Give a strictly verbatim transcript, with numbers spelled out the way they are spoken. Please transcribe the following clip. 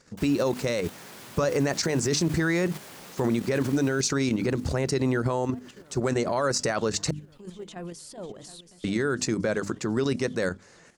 be okay. But in that transition period, from when you get them from the nursery and you get them planted in your home to when they are established, which I was so a year or two better for, to really get there.